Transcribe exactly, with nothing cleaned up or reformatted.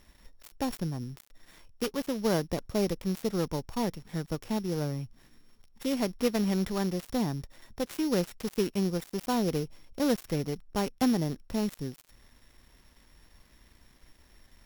Specimen. It was a word that played a considerable part in her vocabulary. She had given him to understand that she wished to see English society illustrated by eminent cases.